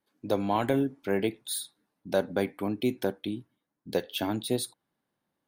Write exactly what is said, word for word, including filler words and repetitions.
The model predicts that by twenty thirty, the chances